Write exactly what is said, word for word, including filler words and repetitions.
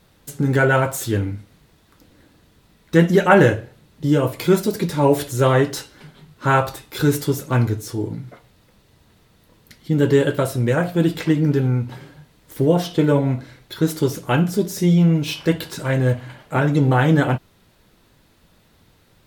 in Galatien. Denn ihr alle, die ihr auf Christus getauft seid, habt Christus angezogen. Hinter der etwas merkwürdig klingenden Vorstellung, Christus anzuziehen, steckt eine allgemeine